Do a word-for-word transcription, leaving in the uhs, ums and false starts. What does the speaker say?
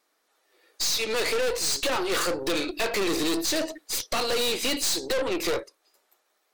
Sima kra tezga ixeddem akken d nettat teṭṭalay-it-id seddaw n tiṭ.